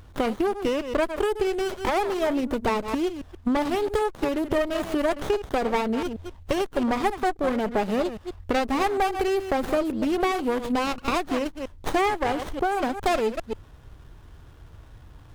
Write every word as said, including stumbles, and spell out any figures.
કહ્યું કે પ્રકૃતિની અનિયમિતતાથી મહેનતુ ખેડૂતોને સુરક્ષિત કરવાની એક મહત્વપૂર્ણ પહેલ પ્રધાનમંત્રી ફસલ બીમા યોજના આજે છ વર્ષ પૂર્ણ કરે છે.